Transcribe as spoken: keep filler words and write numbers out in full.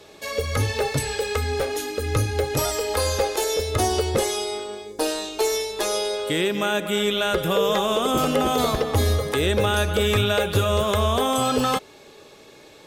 কে মাগিলা ধন কে মাগিলা জন